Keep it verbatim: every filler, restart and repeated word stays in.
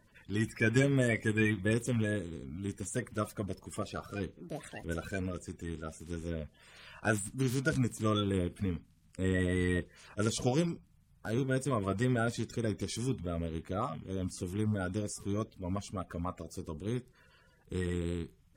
להתקדם כדי בעצם להתעסק דווקא בתקופה שאחרי. בהחלט. ולכן רציתי לעשות את זה. אז ברשותך נצלול לפנים. אז השחורים היו בעצם עבדים מאז שהתחילה ההתיישבות באמריקה, הם סובלים מהיעדר זכויות ממש מהקמת ארצות הברית.